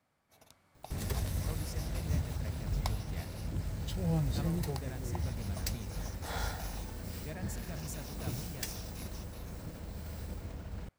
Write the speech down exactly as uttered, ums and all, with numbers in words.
Produsen media ngetrek dan sebelumnya. Kalau garansi bagaimana nih? Garansi kami satu tahun ya.